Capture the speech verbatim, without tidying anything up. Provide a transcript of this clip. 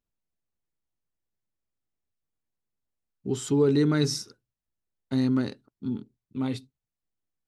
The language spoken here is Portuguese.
O sul ali, mas é mais, mais